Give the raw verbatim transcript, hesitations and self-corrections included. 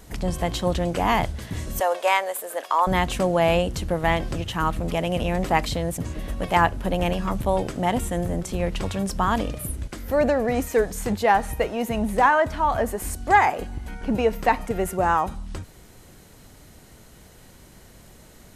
that children get. So again, this is an all-natural way to prevent your child from getting an ear infections without putting any harmful medicines into your children's bodies. Further research suggests that using xylitol as a spray can be effective as well.